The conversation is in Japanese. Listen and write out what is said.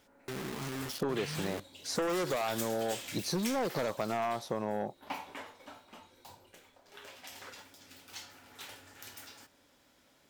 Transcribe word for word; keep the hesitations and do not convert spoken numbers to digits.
そうですね。そういえば、あの、いつぐらいからかな、その、